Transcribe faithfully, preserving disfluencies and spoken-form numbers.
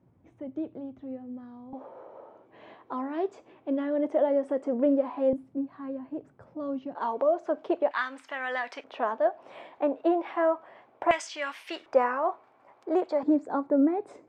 Exhale deeply through your mouth. Alright, and now you want to allow yourself to bring your hands behind your hips, close your elbows, so keep your arms parallel to each other. And inhale, press your feet down, lift your hips off the mat,